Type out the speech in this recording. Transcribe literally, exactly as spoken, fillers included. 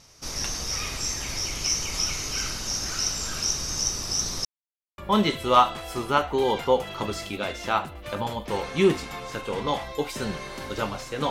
本日はスザクオート株式会社山本裕二社長のオフィスにお邪魔しての